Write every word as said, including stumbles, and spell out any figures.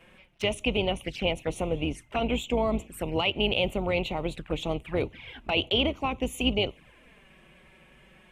just giving us the chance for some of these thunderstorms, some lightning, and some rain showers to push on through. By eight o'clock this evening,